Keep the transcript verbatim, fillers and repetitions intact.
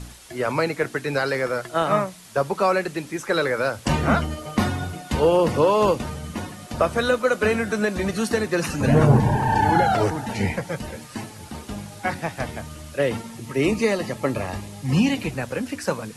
ఈ అమ్మాయిని ఇక్కడ పెట్టింది వాళ్ళే కదా, డబ్బు కావాలంటే దీన్ని తీసుకెళ్ళాలి కదా. ఓహో, బఫెల్లో కూడా బ్రెయిన్ ఉంటుందని నిన్ను చూస్తేనే తెలుస్తుంది. రే ఇప్పుడు ఏం చేయాలో చెప్పండి రా. మీరే కిడ్నాపర్ అని ఫిక్స్ అవ్వాలి.